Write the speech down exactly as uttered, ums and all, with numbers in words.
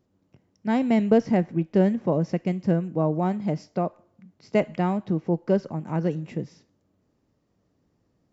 nine members have returned for a second term while one has stop stepped down to focus on other interests